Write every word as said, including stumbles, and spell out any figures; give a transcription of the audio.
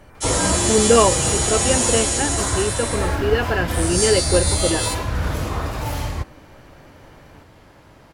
Fundó su propia empresa y se hizo conocida para su línea de cuerpos de arte.